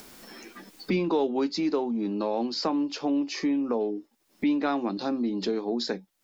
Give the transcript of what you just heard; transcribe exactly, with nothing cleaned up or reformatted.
邊個會知道元朗深涌村路邊間雲吞麵最好食